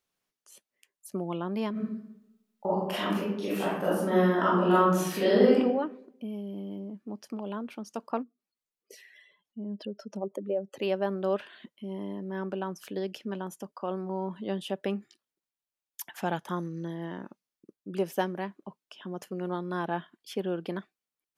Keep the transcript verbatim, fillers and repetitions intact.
Småland igen. Och han fick ju fraktas med ambulansflyg då, eh, mot Småland från Stockholm. Jag tror totalt det blev tre vändor eh, med ambulansflyg mellan Stockholm och Jönköping. För att han eh, blev sämre och han var tvungen att vara nära kirurgerna.